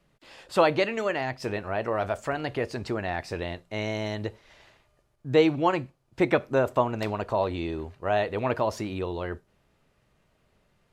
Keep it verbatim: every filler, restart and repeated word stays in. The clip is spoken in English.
So I get into an accident, right? Or I have a friend that gets into an accident, and they want to pick up the phone and they want to call you, right? They want to call a C E O lawyer.